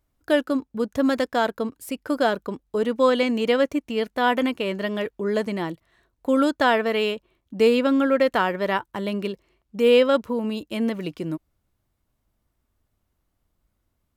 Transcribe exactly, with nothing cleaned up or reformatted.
ക്കൾക്കും ബുദ്ധമതക്കാർക്കും സിഖുകാർക്കും ഒരുപോലെ നിരവധി തീർത്ഥാടന കേന്ദ്രങ്ങൾ ഉള്ളതിനാൽ കുളു താഴ്വരയെ ദൈവങ്ങളുടെ താഴ്വര അല്ലെങ്കിൽ ദേവഭൂമി എന്ന് വിളിക്കുന്നു.